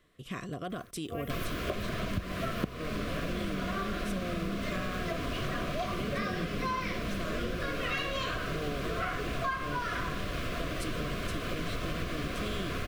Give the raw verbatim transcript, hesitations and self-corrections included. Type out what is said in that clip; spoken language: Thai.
นี่ค่ะแล้วก็ .go.th